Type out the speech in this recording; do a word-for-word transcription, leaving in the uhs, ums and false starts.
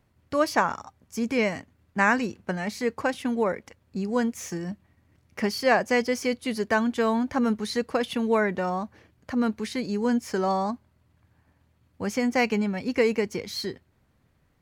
多少、几点、哪里本来是 question word 疑问词，可是啊，在这些句子当中，它们不是 question word 哦，它们不是疑问词咯。我现在给你们一个一个解释。